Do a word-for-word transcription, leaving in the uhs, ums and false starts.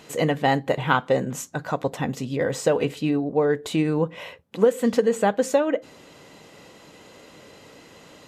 It's an event that happens a couple times a year. So if you were to listen to this episode